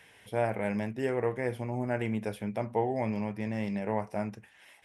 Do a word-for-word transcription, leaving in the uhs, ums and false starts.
O sea, realmente yo creo que eso no es una limitación tampoco cuando uno tiene dinero bastante.